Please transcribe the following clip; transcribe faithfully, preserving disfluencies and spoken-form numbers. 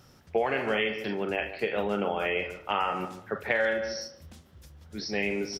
born and raised in Winnetka, Illinois. Um, her parents, whose names